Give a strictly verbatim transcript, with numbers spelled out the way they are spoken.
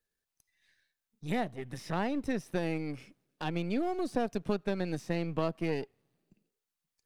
Yeah, dude, the scientist thing, I mean, you almost have to put them in the same bucket